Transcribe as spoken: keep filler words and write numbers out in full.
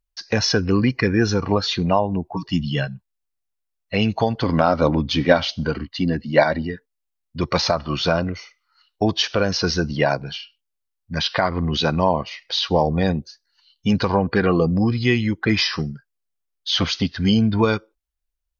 essa delicadeza relacional no cotidiano. É incontornável o desgaste da rotina diária, do passar dos anos ou de esperanças adiadas. Mas cabe-nos a nós, pessoalmente, interromper a lamúria e o queixume, substituindo-a